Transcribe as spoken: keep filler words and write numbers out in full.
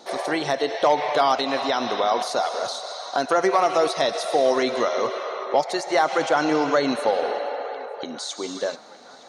the three-headed dog guardian of the underworld, Cerberus. And for every one of those heads, four regrow. What is the average annual rainfall in Swindon?